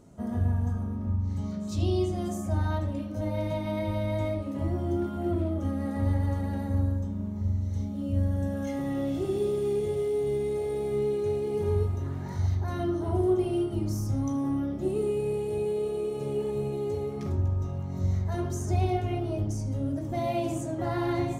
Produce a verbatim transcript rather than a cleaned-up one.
Jesus, Son of Emmanuel, you're here. I'm holding you so near. I'm staring into the face of my